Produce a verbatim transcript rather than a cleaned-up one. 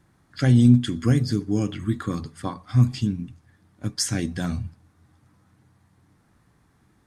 Trying to break the world record for hanging upside down.